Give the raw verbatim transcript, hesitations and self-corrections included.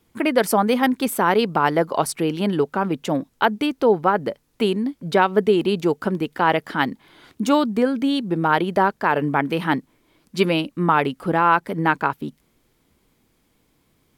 ਅੰਕੜੇ ਦਰਸਾਉਂਦੇ ਹਨ ਕਿ ਸਾਰੇ ਬਾਲਗ ਆਸਟ੍ਰੇਲੀਅਨ ਲੋਕਾਂ ਵਿੱਚੋਂ ਅੱਧੇ ਤੋਂ ਵੱਧ ਤਿੰਨ ਜਾਂ ਵਧੇਰੇ ਜੋਖਮ ਦੇ ਕਾਰਕ ਹਨ ਜੋ ਦਿਲ ਦੀ ਬਿਮਾਰੀ ਦਾ ਕਾਰਨ ਬਣਦੇ ਹਨ, ਜਿਵੇਂ ਮਾੜੀ ਖੁਰਾਕ, ਨਾਕਾਫੀ